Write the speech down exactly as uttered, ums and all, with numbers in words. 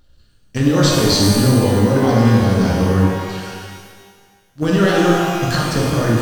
In your space, in your world, what do I mean by that, Lord? When you're at a cocktail party